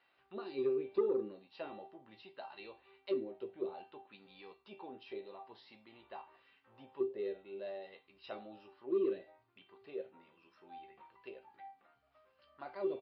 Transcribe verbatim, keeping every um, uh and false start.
ma il ritorno, diciamo, pubblicitario è molto più alto, quindi io ti concedo la possibilità di poterle, diciamo, usufruire, di poterne usufruire, di poterne. Ma a causa